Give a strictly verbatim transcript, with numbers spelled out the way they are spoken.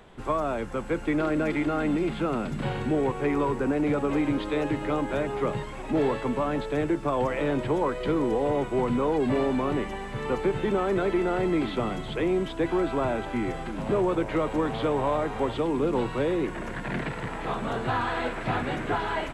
Five, the fifty-nine ninety-nine Nissan. More payload than any other leading standard compact truck. More combined standard power and torque, too, all for no more money. The fifty-nine ninety-nine Nissan, same sticker as last year. No other truck works so hard for so little pay. Come alive, come and drive.